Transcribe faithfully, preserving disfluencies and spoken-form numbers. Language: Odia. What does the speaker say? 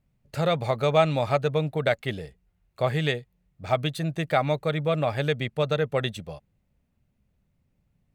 ଏଥର ଭଗବାନ୍ ମହାଦେବଙ୍କୁ ଡାକିଲେ, କହିଲେ, ଭାବିଚିନ୍ତି କାମ କରିବ ନହେଲେ ବିପଦରେ ପଡ଼ିଯିବ ।